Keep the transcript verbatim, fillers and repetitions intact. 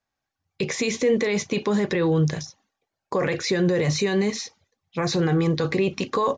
Existen tres tipos de preguntas: corrección de oraciones, razonamiento crítico